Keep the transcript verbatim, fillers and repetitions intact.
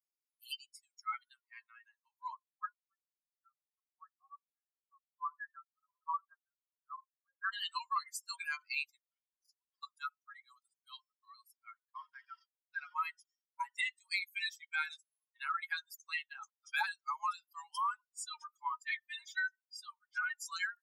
eighty-two, driving to pad ninety-nine over on fourth. And then overall, you're still going to have eighteen hooked up pretty good with this build, regardless of how you contact them. Then I mind, I did do eight finishing badges, and I already had this planned out. The badge I wanted to throw on, silver contact finisher, silver giant slayer,